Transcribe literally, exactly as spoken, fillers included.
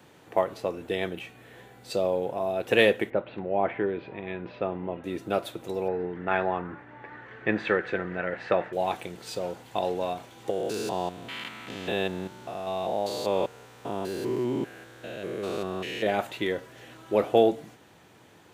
apart and saw the damage. So uh, today I picked up some washers and some of these nuts with the little nylon inserts in them that are self-locking. So I'll uh, pull on and uh, also uh, shaft here. What hold